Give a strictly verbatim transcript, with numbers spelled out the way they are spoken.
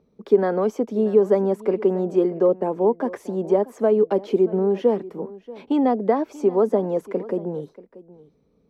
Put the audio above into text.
Кина носит ее за несколько недель до того, как съедят свою очередную жертву, иногда всего за несколько дней.